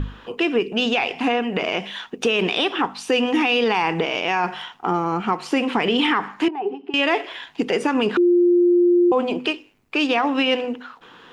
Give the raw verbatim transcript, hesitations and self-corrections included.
cái việc đi dạy thêm để chèn ép học sinh hay là để uh, học sinh phải đi học thế này thế kia đấy, thì tại sao mình không có những cái cái giáo viên